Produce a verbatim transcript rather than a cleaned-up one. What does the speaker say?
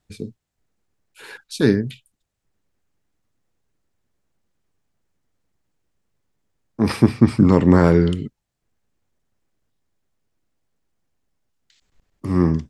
Sí, sí. Normal. Mm.